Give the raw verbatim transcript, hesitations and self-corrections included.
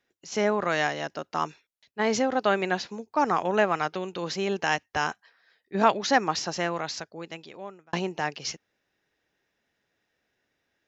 seuroja ja tota, näin seuratoiminnassa mukana olevana tuntuu siltä, että yhä useammassa seurassa kuitenkin on vähintäänkin sit